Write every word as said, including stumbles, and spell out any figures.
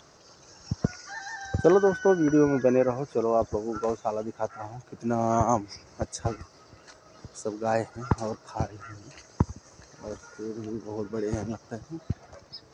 चलो दोस्तों वीडियो में बने रहो। चलो आप लोगों को गौशाला दिखाता हूँ, कितना अच्छा सब गाय हैं और खा रहे हैं और पेड़ भी बहुत बड़े हैं लगता है।